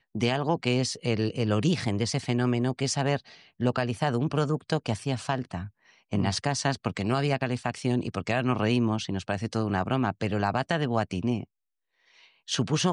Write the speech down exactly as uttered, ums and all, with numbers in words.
de algo que es el, el origen de ese fenómeno, que es haber localizado un producto que hacía falta en las casas porque no había calefacción y porque ahora nos reímos y nos parece toda una broma, pero la bata de Boatiné supuso